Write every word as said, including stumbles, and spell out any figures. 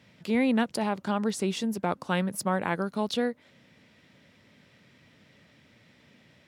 gearing up to have conversations about climate-smart agriculture?